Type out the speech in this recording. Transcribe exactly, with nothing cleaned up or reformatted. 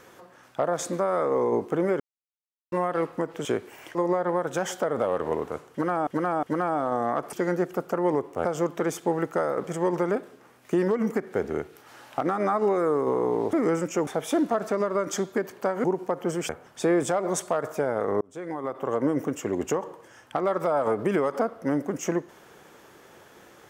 Арасында премьер бар, өкмөттү олары бар, жаштары да бар болуп атат. Мына мына мына аттеген депутаттар болуп атпайбы? Журт республика бир болду эле, кийин бөлүнүп кетпедиби? Анан ал өзүнчө совсем партиялардан чыгып кетип дагы группа түзүп, себеби жалгыз партия жеңип ала турган мүмкүнчүлүгү жок. Алар дагы билип атат, мүмкүнчүлүк